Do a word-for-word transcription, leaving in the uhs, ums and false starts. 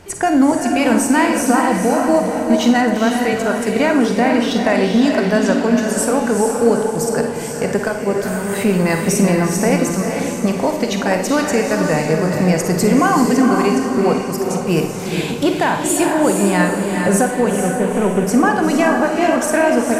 Но теперь он с нами, слава Богу, начиная с двадцать третьего октября мы ждали, считали дни, когда закончится срок его отпуска. Это как вот в фильме «По семейным обстоятельствам», не кофточка, а тетя и так далее. Вот вместо тюрьма мы будем говорить отпуск теперь. Итак, сегодня закончился срок ультиматума. Я, во-первых, сразу хочу